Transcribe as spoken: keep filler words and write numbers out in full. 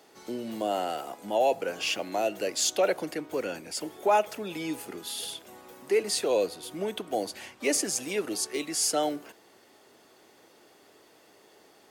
uma, uma obra chamada História Contemporânea. São quatro livros deliciosos, muito bons. E esses livros, eles são